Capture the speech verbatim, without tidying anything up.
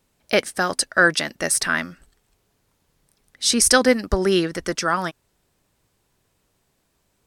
It felt urgent this time. She still didn't believe that the drawing